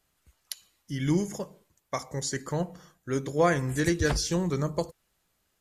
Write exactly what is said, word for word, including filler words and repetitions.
Il ouvre, par conséquent, le droit à une délégation de n'importe quelle nature.